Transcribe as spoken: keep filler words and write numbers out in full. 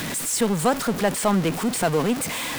sur votre plateforme d'écoute favorite.